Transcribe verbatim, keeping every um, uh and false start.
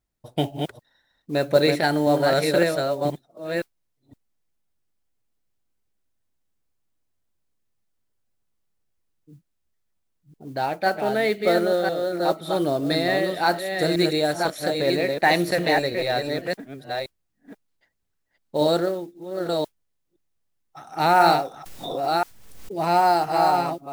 मैं परेशान हूँ, आप हंस रहे हो। अब डाटा तो नहीं, पर आप सुनो, मैं आज जल्दी गया, सबसे पहले टाइम से पहले गया आज मैं। और वो- हाँ, वहाँ हाँ हाँ